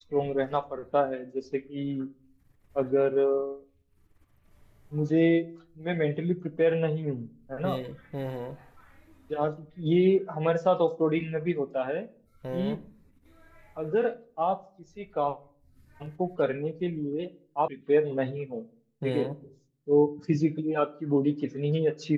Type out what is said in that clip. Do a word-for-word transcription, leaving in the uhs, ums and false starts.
Strong रहना पड़ता है। जैसे कि अगर मुझे मैं मेंटली प्रिपेयर नहीं हूँ, है ना, हम्म हम्म जहाँ ये हमारे साथ ऑफरोडिंग में भी होता है कि हम्म अगर आप किसी काम को करने के लिए आप प्रिपेयर नहीं हो, ठीक है, हम्म तो फिजिकली आपकी बॉडी कितनी ही अच्छी